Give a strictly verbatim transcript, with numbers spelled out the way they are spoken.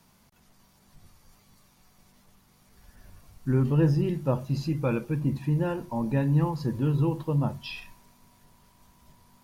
Le Brésil participe à la petite finale en gagnant ses deux autres matchs.